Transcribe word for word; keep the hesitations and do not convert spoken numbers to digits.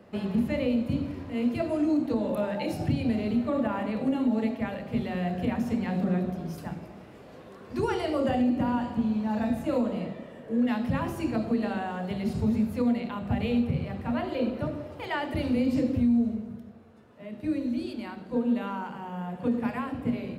differenti, eh, che ha voluto eh, esprimere e ricordare un amore che ha, che, le, che ha segnato l'artista. Due le modalità di narrazione, una classica, quella dell'esposizione a parete e a cavalletto, e l'altra invece più, eh, più in linea con la, uh, col carattere